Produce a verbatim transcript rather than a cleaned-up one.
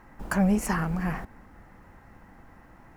ครั้งที่สามค่ะ